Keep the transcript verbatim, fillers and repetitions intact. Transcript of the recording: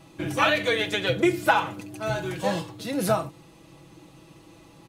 아니 그 저 저 밉상. 하나 둘 셋. 어, 진상.